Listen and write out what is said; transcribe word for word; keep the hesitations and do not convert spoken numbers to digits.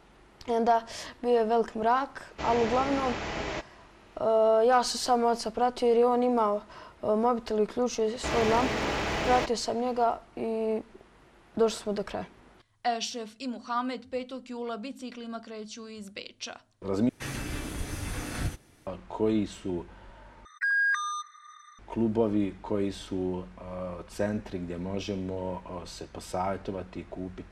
I onda bio je velik mrak, ali uglavnom ja sam samo oca pratio jer je on imao mobitel i uključio svoj lampu. Pratio sam njega i došli smo do kraja. Ešref i Muhamed petog jula biciklima kreću iz Beča. Koji su klubovi, koji su centri gdje možemo se posavjetovati i kupiti